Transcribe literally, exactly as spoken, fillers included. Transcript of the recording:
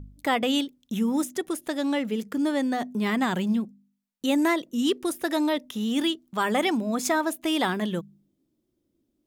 കടയിൽ യൂസ്ഡ് പുസ്തകങ്ങൾ വിൽക്കുന്നുവെന്ന് ഞാൻ അറിഞ്ഞു. എന്നാൽ ഈ പുസ്തകങ്ങൾ കീറി വളരെ മോശാവസ്ഥയിലാണല്ലോ.